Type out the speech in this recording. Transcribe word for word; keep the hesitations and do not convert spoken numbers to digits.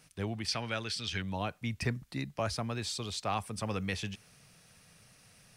there will be some of our listeners who might be tempted by some of this sort of stuff and some of the message.